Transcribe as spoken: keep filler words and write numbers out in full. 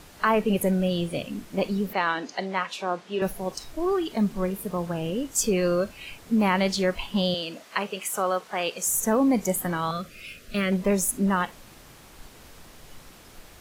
I think it's amazing that you found a natural, beautiful, totally embraceable way to manage your pain. I think solo play is so medicinal, and there's not